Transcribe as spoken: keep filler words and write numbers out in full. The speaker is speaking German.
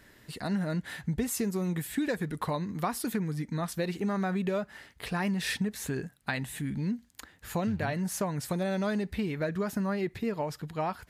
sich anhören, ein bisschen so ein Gefühl dafür bekommen, was du für Musik machst, werde ich immer mal wieder kleine Schnipsel einfügen von mhm. deinen Songs, von deiner neuen E P, weil du hast eine neue E P rausgebracht